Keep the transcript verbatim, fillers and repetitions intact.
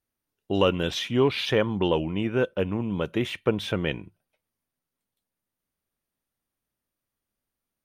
La nació sembla unida en un mateix pensament.